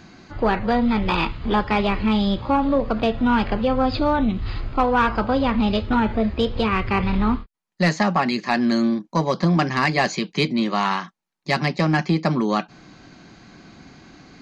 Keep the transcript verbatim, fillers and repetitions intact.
กวดเบิ้งนั่นแหละเราก็อยากให้ความรู้กับเด็กน้อยกับเยาวชนเพราะว่าก็บ่อยากให้เด็กน้อยเพิ่นติดยากันนะเนาะและชาวบ้านอีกท่านนึงก็บอกถึงปัญหายาเสพติดนี่ว่าอยากให้เจ้าหน้าที่ตำรวจ